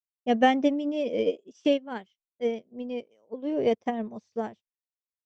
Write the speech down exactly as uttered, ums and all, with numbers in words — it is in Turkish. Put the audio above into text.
Ya, bende mini, eee, şey var, eee, mini oluyor ya termoslar.